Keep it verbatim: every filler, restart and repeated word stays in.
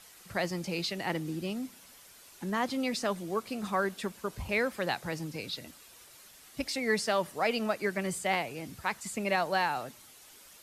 presentation at a meeting, imagine yourself working hard to prepare for that presentation. Picture yourself writing what you're going to say and practicing it out loud.